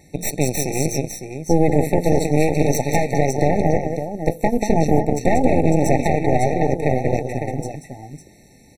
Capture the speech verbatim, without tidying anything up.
species, we would refer to this reagent as a hydride donor. The function of the donating is a hydride with a pair of electrons.